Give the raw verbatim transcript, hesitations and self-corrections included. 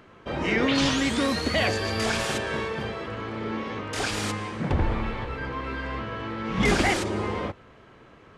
You little pest! You pest!